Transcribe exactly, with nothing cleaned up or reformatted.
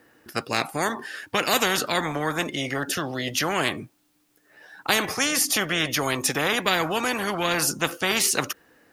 the platform, but others are more than eager to rejoin. I am pleased to be joined today by a woman who was the face of